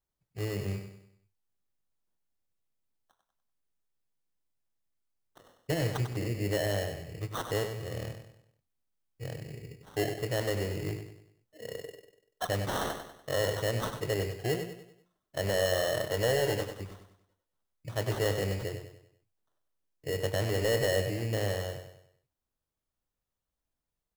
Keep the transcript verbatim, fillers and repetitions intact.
م- م. لا دي دي دي بقى دي كتاب آه، يعني كده عامل زي ايه، آه، شمس، آه، شمس كده للفوق. انا رماية للبطيخ، محدش كده تعمل كده. آه، كانت عاملة رماية قديمة.